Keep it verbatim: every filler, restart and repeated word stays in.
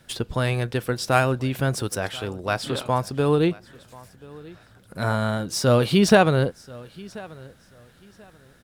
to playing a different style of defense, so it's actually less responsibility. Uh, so he's having a